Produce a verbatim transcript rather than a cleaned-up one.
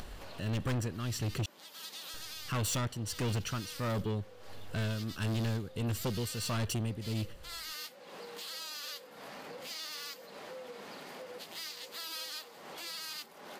and it brings it nicely because how certain skills are transferable, um, and you know, in the football society, maybe they